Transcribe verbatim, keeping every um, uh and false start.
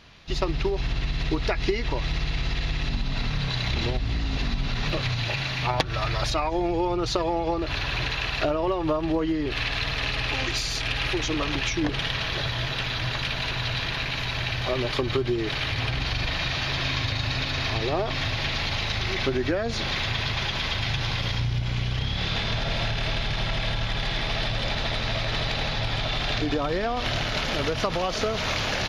six cents tours au taquet quoi. Bon. Ah là là, ça ronronne, ça ronronne. Alors là on va envoyer. Oui, faut que je m'habitue. On va mettre un peu des. Voilà. Un peu de gaz. Et derrière, eh ben, ça brasse.